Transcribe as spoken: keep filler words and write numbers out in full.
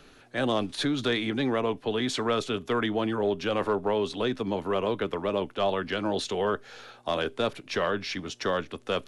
And on Tuesday evening, Red Oak police arrested thirty-one-year-old Jennifer Rose Latham of Red Oak at the Red Oak Dollar General Store on a theft charge. She was charged with theft